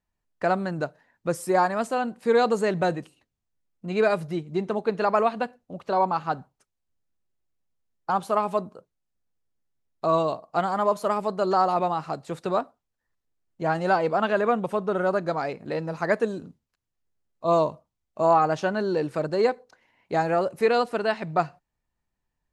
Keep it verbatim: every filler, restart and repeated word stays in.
كلام من ده. بس يعني مثلا في رياضه زي البادل، نيجي بقى في دي دي انت ممكن تلعبها لوحدك وممكن تلعبها مع حد. انا بصراحه افضل، اه انا انا بقى بصراحه افضل لا العبها مع حد. شفت بقى؟ يعني لا، يبقى انا غالبا بفضل الرياضه الجماعيه، لان الحاجات ال... اه اه علشان ال- الفرديه. يعني رياض- في رياضات فرديه احبها،